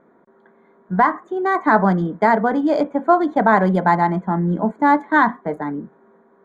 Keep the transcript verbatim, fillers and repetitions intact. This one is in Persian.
وقتی نتوانید درباره اتفاقی که برای بدنتان می‌افتد حرف بزنید.